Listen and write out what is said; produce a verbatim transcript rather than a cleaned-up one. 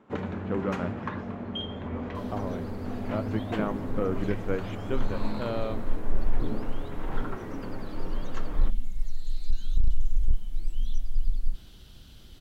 Čau, Dané. Ahoj. A řekni nám, kde jsi. Dobře. Uh...